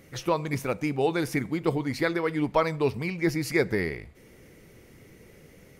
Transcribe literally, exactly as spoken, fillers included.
Texto administrativo del Circuito Judicial de Valledupar en dos mil diecisiete.